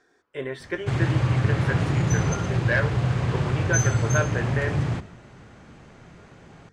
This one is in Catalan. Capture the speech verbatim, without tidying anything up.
En escrits de vint-i-tres exercicis dos mil deu comunica que el total pendent